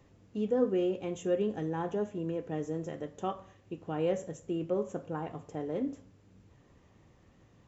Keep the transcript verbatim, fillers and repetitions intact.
Either way, ensuring a larger female presence at the top requires a stable supply of talent